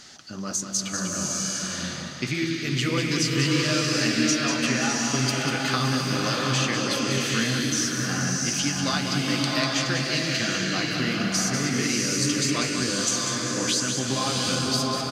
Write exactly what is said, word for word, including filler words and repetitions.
unless it's turned on. If you enjoyed this video and this helped you out, please put a comment below, share this with your friends. Uh, if you'd like to make extra income by creating silly videos just like this, or simple blog posts,